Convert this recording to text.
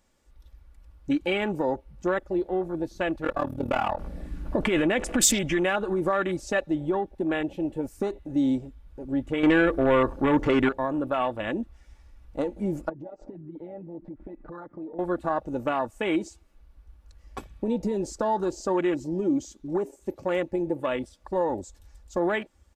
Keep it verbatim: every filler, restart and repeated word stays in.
the anvil directly over the center of the valve. Okay, the next procedure, now that we've already set the yoke dimension to fit the retainer or rotator on the valve end, and we've adjusted the anvil to fit correctly over top of the valve face, we need to install this so it is loose with the clamping device closed. So right